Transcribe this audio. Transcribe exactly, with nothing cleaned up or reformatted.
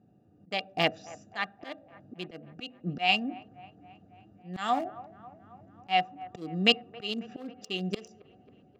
The app started with a big bang, now have to make painful changes